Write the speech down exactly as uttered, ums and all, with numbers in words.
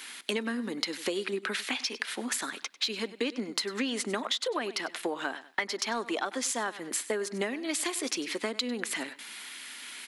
In a moment of vaguely prophetic foresight, she had bidden Therese not to wait up for her, and to tell the other servants there was no necessity for their doing so.